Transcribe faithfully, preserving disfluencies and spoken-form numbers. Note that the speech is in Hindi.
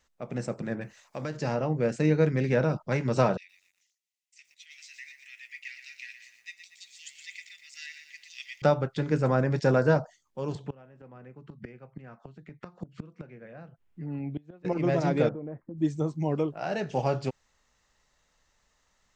अपने सपने में। अब मैं चाह रहा हूँ वैसा ही अगर मिल गया ना भाई, मजा आ जाएगा। अमिताभ बच्चन के जमाने में चला जा और उस पुराने जमाने को तू देख अपनी आंखों से, कितना खूबसूरत लगेगा यार। बिजनेस मॉडल बना इमेजिन दिया कर। तूने बिजनेस मॉडल। अरे बहुत